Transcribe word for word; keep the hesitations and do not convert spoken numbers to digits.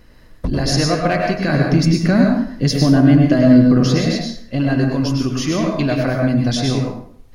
La seva pràctica artística es fonamenta en el procés, en la deconstrucció i la fragmentació.